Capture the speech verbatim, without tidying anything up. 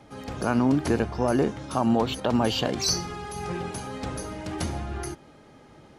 कानून के रखवाले खामोश तमाशाई।